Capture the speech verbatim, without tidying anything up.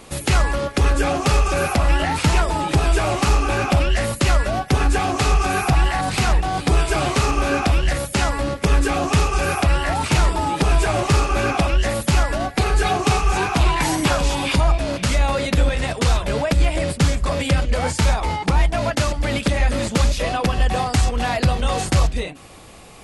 Right now I don't really care who's watching. I wanna dance all night long, no stopping.